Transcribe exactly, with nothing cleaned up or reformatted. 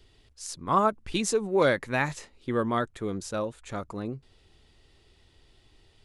"Smart piece of work, that," he remarked to himself, chuckling.